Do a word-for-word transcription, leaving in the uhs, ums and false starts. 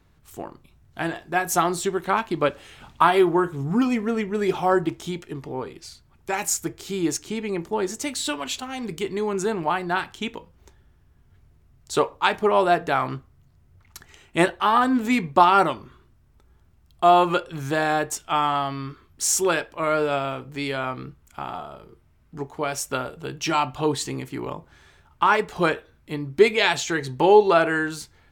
for me. And that sounds super cocky, but I work really, really, really hard to keep employees. That's the key, is keeping employees. It takes so much time to get new ones in. Why not keep them? So I put all that down. And on the bottom of that um, slip, or the the um, uh, request, the, the job posting, if you will, I put in big asterisks, bold letters,